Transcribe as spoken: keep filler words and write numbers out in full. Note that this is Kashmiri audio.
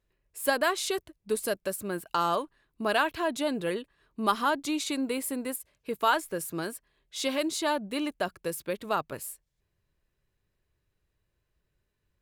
سداہ شتھ دُستتھس منٛز آو مراٹھا جنرل مہادجی شندے سنٛدِس حفاظتس منٛز شہنشاہ دِلہِ تختس پٮ۪ٹھ واپس۔